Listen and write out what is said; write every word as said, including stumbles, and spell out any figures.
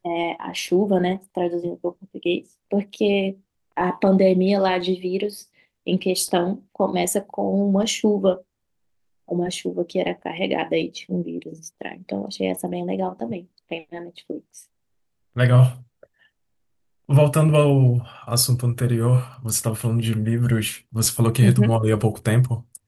é, a chuva, né? Traduzindo para o português, porque a pandemia lá de vírus em questão começa com uma chuva, uma chuva que era carregada aí de um vírus estranho. Então, eu achei essa bem legal também. Tem na Netflix. Legal. Voltando ao assunto anterior, você estava falando de livros, você falou que Uhum. retomou ali há pouco tempo.